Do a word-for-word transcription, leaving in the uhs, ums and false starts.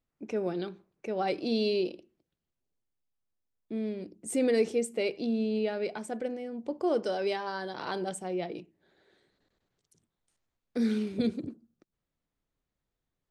Qué bueno, qué guay. Y mm, sí, me lo dijiste. ¿Y habe- has aprendido un poco o todavía andas ahí ahí?